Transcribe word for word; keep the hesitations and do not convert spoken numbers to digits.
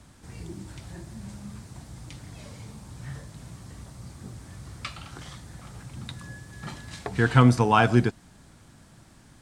Here comes the lively